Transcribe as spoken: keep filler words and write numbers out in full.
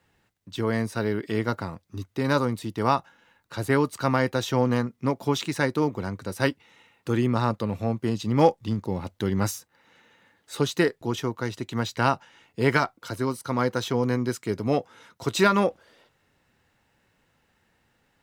上演される映画館、日程などについては風を捕まえた少年の公式サイトをご覧ください。ドリームハートのホームページにもリンクを貼っております。そしてご紹介してきました映画風を捕まえた少年ですけれども、こちらの